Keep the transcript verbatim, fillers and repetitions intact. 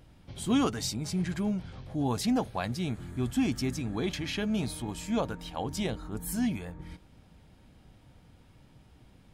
所有的行星之中，火星的环境有最接近维持生命所需要的条件和资源。